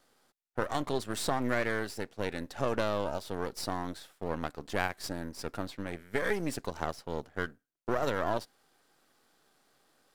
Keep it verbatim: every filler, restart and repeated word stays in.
her uncles were songwriters. They played in Toto, also wrote songs for Michael Jackson, so comes from a very musical household. Her brother also